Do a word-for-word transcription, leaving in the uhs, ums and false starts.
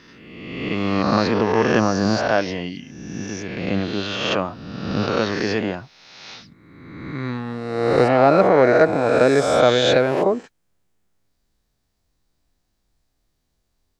no ha sido problemas de nostalgia y desde pequeño que los escuchaba. En todo caso, ¿qué sería? Pues mi banda favorita como tal es Avenged Sevenfold.